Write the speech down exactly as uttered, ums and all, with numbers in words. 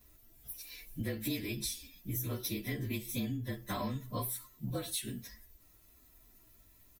The village is located within the Town of Birchwood.